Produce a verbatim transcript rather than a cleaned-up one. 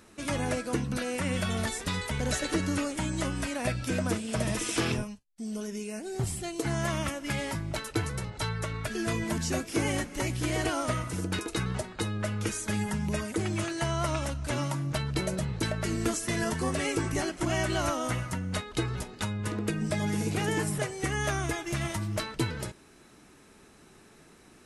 Llena de complejos, pero sé que tu dueño, mira qué imaginación. No le digas a nadie lo mucho que te quiero, que soy un bohemio loco, y no se lo comente al pueblo. No le digas a nadie.